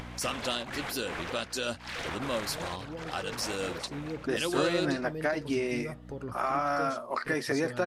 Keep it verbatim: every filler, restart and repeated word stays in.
Sometimes observe it, but uh, for the most part, unobserved. In a word, en la calle. Ah, ok, sería estar